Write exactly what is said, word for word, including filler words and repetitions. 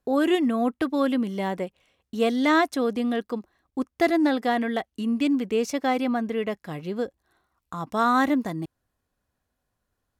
ഒരു നോട്ട് പോലും ഇല്ലാതെ എല്ലാ ചോദ്യങ്ങൾക്കും ഉത്തരം നൽകാനുള്ള ഇന്ത്യൻ വിദേശകാര്യമന്ത്രിയുടെ കഴിവ് അപാരം തന്നെ!